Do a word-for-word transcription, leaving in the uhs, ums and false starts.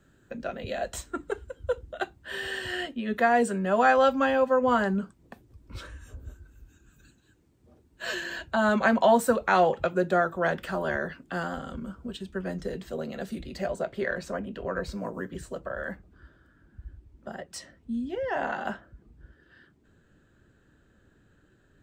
haven't done it yet. You guys know I love my over one. Um, I'm also out of the dark red color, um, which has prevented filling in a few details up here. So I need to order some more ruby slipper. But yeah.